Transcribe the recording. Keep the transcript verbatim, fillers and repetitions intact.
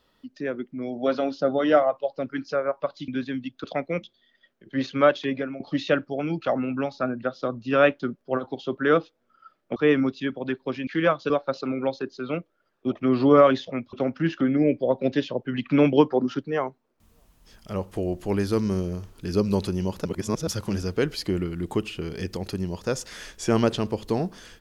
avec nos voisins au Savoyard apporte un peu une saveur particulière. Deuxième victoire de rencontre. Et puis ce match est également crucial pour nous car Mont-Blanc c'est un adversaire direct pour la course au play-off. Après, est motivé pour décrocher une titulaire face à Mont-Blanc cette saison. Donc nos joueurs ils seront d'autant plus que nous on pourra compter sur un public nombreux pour nous soutenir. Alors pour, pour les hommes euh, les hommes d'Anthony Mortas, c'est ça qu'on les appelle puisque le, le coach est Anthony Mortas. C'est un match important.